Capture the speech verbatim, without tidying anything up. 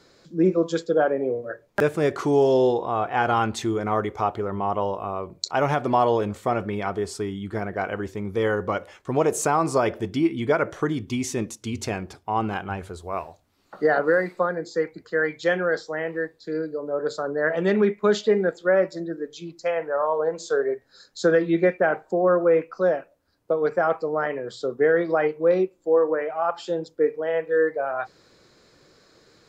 legal just about anywhere. Definitely a cool uh, add-on to an already popular model. Uh, I don't have the model in front of me. Obviously, you kind of got everything there, but from what it sounds like, the D you got a pretty decent detent on that knife as well. Yeah, very fun and safe to carry. Generous lanyard too, you'll notice on there. And then we pushed in the threads into the G ten. They're all inserted so that you get that four-way clip, but without the liners. So very lightweight, four-way options, big lanyard. Uh,